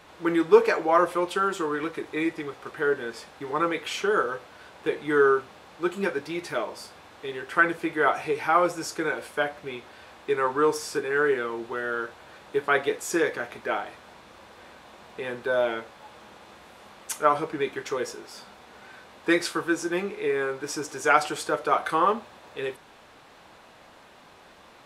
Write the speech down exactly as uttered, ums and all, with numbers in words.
when you look at water filters, or we look at anything with preparedness, you want to make sure that you're looking at the details and you're trying to figure out, hey, how is this going to affect me in a real scenario where if I get sick, I could die. And uh, that'll help you make your choices. Thanks for visiting, and this is disaster stuff dot com. And if